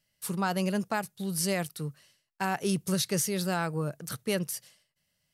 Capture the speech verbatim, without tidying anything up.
formada em grande parte pelo deserto ah, e pela escassez de água, de repente